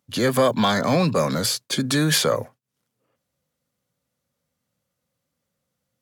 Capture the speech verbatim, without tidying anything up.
give up my own bonus to do so.